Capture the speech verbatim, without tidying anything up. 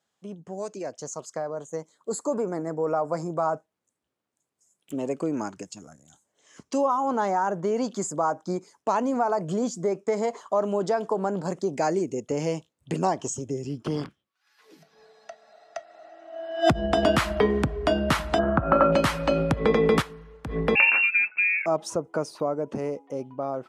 भी बहुत ही अच्छे सब्सक्राइबर से, उसको भी मैंने बोला वही बात, मेरे को ही मार के चला गया। तो आओ ना यार, देरी किस बात की, पानी वाला ग्लिच देखते हैं और मोजांग को मन भर के गाली देते हैं बिना किसी देरी के। आप सबका स्वागत है एक बार